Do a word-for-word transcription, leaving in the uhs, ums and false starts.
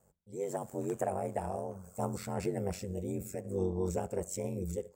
Les employés travaillent dehors. Quand vous changez la machinerie, vous faites vos, vos entretiens, vous êtes